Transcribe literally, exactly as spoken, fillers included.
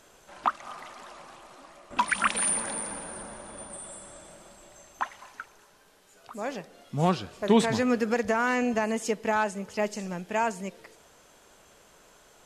Može? Može, pa tu smo. Pa kažemo dobar dan, danas je praznik, srećan vam praznik.